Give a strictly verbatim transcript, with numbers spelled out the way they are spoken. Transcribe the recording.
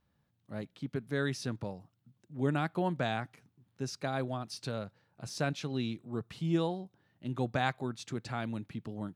right? Keep it very simple. We're not going back. This guy wants to essentially repeal and go backwards to a time when people weren't